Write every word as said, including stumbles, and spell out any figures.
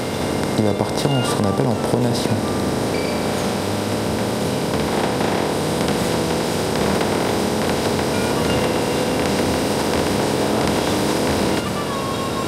il va partir en ce qu'on appelle en pronation.